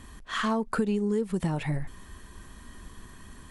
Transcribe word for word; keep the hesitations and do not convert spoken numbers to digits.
How could he live without her?